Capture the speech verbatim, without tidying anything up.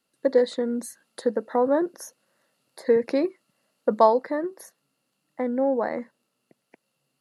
additions to the province, Turkey, the Balkans, and Norway.